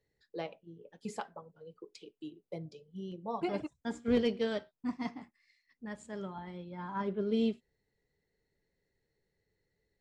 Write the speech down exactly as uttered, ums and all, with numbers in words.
like akisap bang bang ikut tape bending he more. That's really good. That's a lot. Yeah, I believe